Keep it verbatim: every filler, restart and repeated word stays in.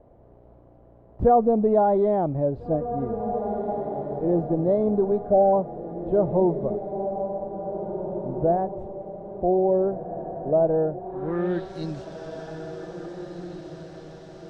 Tell them the I Am has sent you. It is the name that we call Jehovah. That four-letter word in